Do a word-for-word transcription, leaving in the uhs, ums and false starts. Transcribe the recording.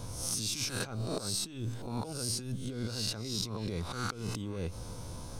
仔细去看，不管是我们工程师有一个很强烈的进攻点，分割的低位，